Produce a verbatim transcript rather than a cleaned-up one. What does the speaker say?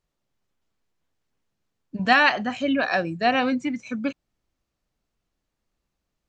ده ده حلو قوي، ده لو انت بتحبي.